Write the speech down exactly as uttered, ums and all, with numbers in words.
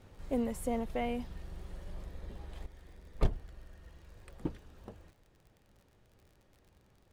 in the Santa Fe.